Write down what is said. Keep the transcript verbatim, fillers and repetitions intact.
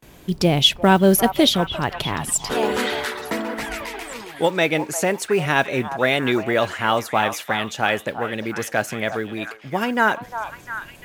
Dish, Bravo's official podcast. Well, Megan, since we have a brand new Real Housewives franchise that we're going to be discussing every week, why not